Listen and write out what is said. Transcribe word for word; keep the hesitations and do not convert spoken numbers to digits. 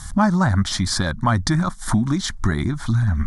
"My lamb," she said, "my dear, foolish, brave lamb."